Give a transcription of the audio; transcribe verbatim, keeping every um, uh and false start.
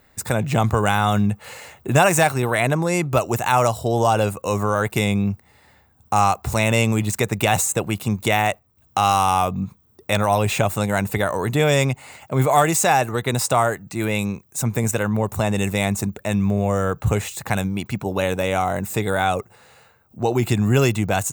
Just kind of jump around, not exactly randomly, but without a whole lot of overarching uh, planning. We just get the guests that we can get um, and are always shuffling around to figure out what we're doing. And we've already said we're going to start doing some things that are more planned in advance and, and more pushed to kind of meet people where they are and figure out what we can really do best